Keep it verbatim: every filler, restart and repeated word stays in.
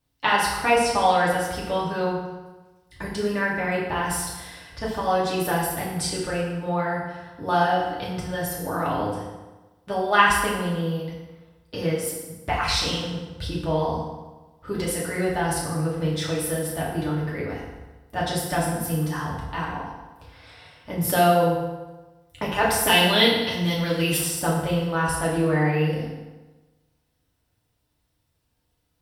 as Christ followers, as people who are doing our very best to follow Jesus and to bring more love into this world, the last thing we need is bashing people who disagree with us or who've made choices that we don't agree with. That just doesn't seem to help at all. And so I kept silent and then released something last February